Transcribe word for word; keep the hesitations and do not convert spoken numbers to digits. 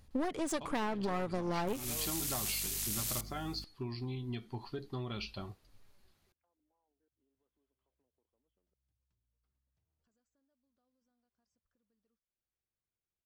What is a crowd larva like? Ciąg dalszy, zatracając w próżni niepochwytną resztę.